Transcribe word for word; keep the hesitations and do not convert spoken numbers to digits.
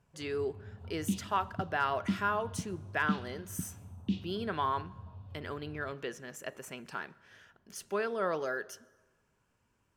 do is talk about how to balance being a mom and owning your own business at the same time. Spoiler alert,